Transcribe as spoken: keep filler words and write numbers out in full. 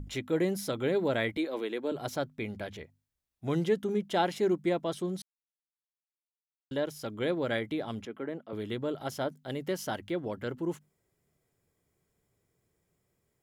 चे कडेन सगळे व्हरायटी अवेलेबल आसात पेंटाचे. म्हणजे तुमी चारशें रुपया पासून जाल्यार सगळे व्हरायटी आमचे कडेन अवेलेबल आसात आनी ते सारके वॉटरप्रूफ